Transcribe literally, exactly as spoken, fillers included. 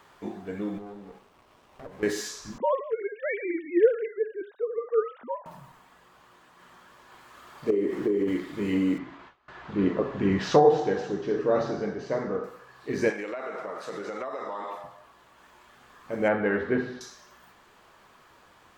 the new moon of this. The the the the uh, the solstice, which is, for us is in December, is in the eleventh month. So there's another month, and then there's this